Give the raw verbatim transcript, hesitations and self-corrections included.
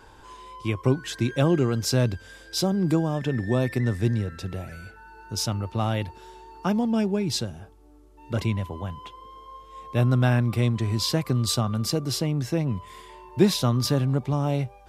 He approached the elder and said, "Son, go out and work in the vineyard today." The son replied, "I'm on my way, sir." But he never went. Then the man came to his second son and said the same thing. This son said in reply,